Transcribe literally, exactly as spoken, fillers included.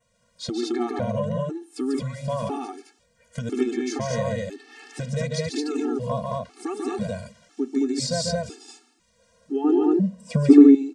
So we've got one, three, five for the major triad. The next interval up from that would be the seventh. One, three,